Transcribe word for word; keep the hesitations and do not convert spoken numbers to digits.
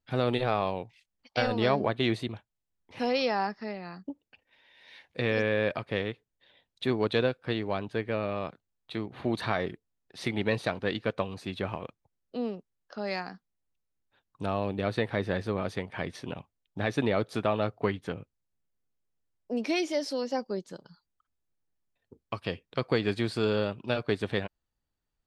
Hello，你好。哎，呃，我们你要玩个游戏吗？可以啊，可以啊。我呃，OK，就我觉得可以玩这个，就互猜心里面想的一个东西就好了。嗯，可以啊。然后你要先开始，还是我要先开始呢？还是你要知道那规则你可以先说一下规则。？OK，那规则就是那个规则非常